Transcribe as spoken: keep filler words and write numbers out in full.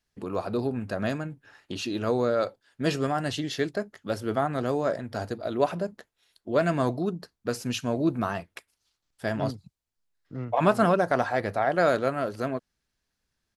يبقوا لوحدهم تماما، يشيل اللي هو مش بمعنى شيل شيلتك، بس بمعنى اللي هو انت هتبقى لوحدك وانا موجود بس مش موجود معاك. فاهم مم. قصدي؟ مم. وعامة هقول لك على حاجة، تعالى اللي انا زي ما